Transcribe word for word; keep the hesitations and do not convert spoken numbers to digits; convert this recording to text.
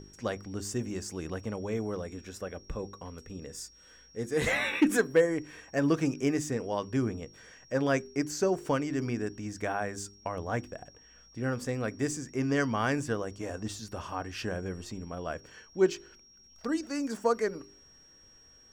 like lasciviously, like in a way where like it's just like a poke on the penis. It's it's a very and looking innocent while doing it, and like it's so funny to me that these guys are like that. Do you know what I'm saying? Like this is in their minds. They're like, yeah, this is the hottest shit I've ever seen in my life. Which three things fucking